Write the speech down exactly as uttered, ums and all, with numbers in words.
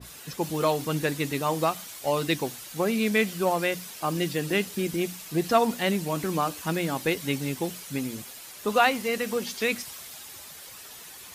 इसको पूरा ओपन करके दिखाऊंगा। और देखो वही इमेज जो हमें हमने जनरेट की थी विदाउट एनी वाटरमार्क हमें यहाँ पे देखने को मिली है। तो गाइस ये देखो स्ट्रिक्स